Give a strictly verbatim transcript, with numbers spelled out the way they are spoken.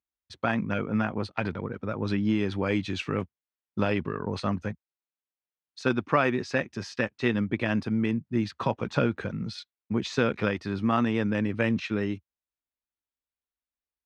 banknote, and that was, I don't know, whatever that was, a year's wages for a labourer or something. So the private sector stepped in and began to mint these copper tokens, which circulated as money, and then eventually